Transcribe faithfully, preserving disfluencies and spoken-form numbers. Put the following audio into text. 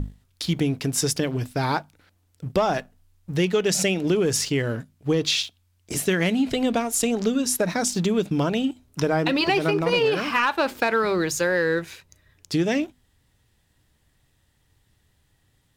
keeping consistent with that. But they go to Saint Louis here, which, is there anything about Saint Louis that has to do with money that I'm I mean, I think they have a Federal Reserve. Do they?